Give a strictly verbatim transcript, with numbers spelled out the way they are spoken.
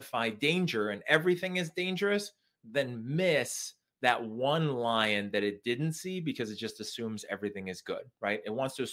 danger and everything is dangerous than miss that one lion that it didn't see because it just assumes everything is good, right? It wants to